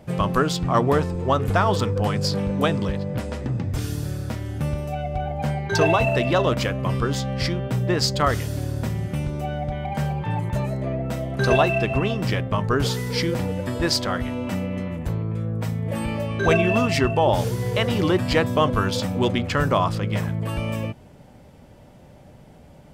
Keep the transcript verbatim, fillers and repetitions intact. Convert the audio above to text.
Bumpers are worth one thousand points when lit. To light the yellow jet bumpers, shoot this target. To light the green jet bumpers, shoot this target. When you lose your ball, any lit jet bumpers will be turned off again.